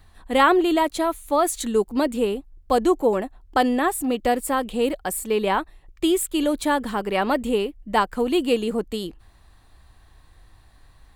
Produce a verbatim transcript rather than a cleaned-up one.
Ram लीलाच्या first लुकमध्ये Padukone पन्नास मीटरचा घेर असलेल्या तीस किलोच्या घागऱ्यामध्ये दाखवली गेली होती.